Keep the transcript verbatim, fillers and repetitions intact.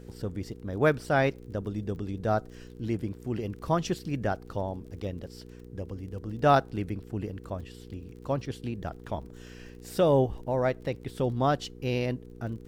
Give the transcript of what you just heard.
So visit my website, w w w dot living fully and consciously dot com. Again, that's w w w dot living fully and consciously dot com. So, all right, thank you so much. And until